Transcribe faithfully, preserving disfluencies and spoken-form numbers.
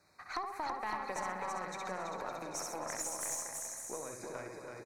How far back does our knowledge go of these forests? Well, I, I, I